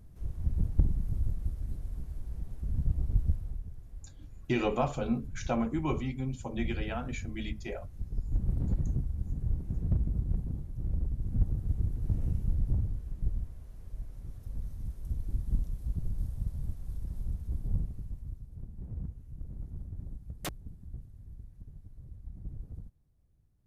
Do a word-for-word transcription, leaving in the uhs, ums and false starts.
Ihre Waffen stammen überwiegend vom nigerianischen Militär.